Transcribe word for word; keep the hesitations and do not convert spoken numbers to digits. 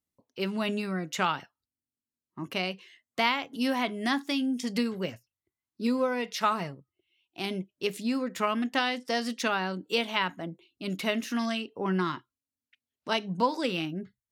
if, when you were a child. Okay? That you had nothing to do with. You were a child. And if you were traumatized as a child, it happened, intentionally or not. Like bullying